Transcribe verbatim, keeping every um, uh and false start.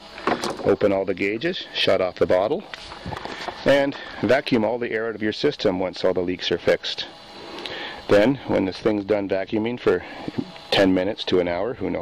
Open all the gauges, shut off the bottle, and vacuum all the air out of your system once all the leaks are fixed. Then, when this thing's done vacuuming for ten minutes to an hour, who knows,